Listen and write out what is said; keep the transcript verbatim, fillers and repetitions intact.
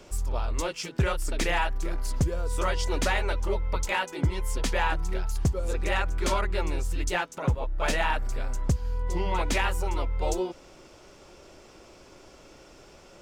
Ночью трется грядка, срочно дай на круг, пока дымится пятка. За грядкой органы следят правопорядка. У магаза на полу